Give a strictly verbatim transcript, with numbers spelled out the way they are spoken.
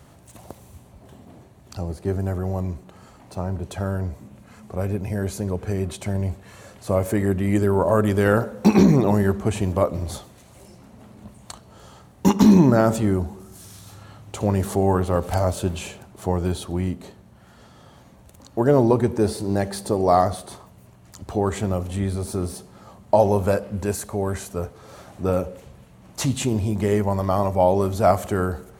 I was giving everyone time to turn, but I didn't hear a single page turning. So I figured you either were already there or you're pushing buttons. Matthew twenty-four is our passage for this week. We're going to look at this next to last portion of Jesus' Olivet discourse, the, the teaching he gave on the Mount of Olives after